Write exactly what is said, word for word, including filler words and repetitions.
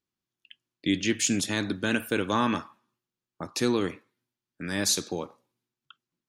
The Egyptians had the benefit of armour, artillery and air support.